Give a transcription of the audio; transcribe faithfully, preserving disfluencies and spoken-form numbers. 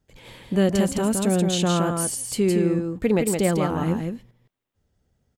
the, the testosterone, testosterone shots to pretty much, pretty much stay alive. alive.